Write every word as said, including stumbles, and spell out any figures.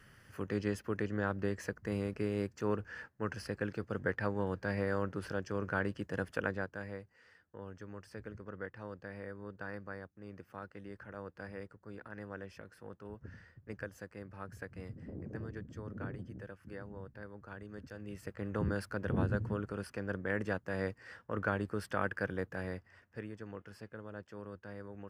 Footage इस footage में आप देख सकते हैं कि एक चोर मोटरसाइकिल के ऊपर बैठा हुआ होता है और दूसरा चोर गाड़ी की तरफ चला जाता है। और जो मोटरसाइकिल के ऊपर बैठा होता है वो दाएं बाएं अपनी दिफा के लिए खड़ा होता है कि कोई आने वाले शख्स हो तो निकल सकें, भाग सकें। एकदम जो चोर गाड़ी की तरफ गया हुआ होता है वो गाड़ी में चंद ही सेकंडों में उसका दरवाज़ा खोलकर उसके अंदर बैठ जाता है और गाड़ी को स्टार्ट कर लेता है। फिर ये जो मोटरसाइकिल वाला चोर होता है वो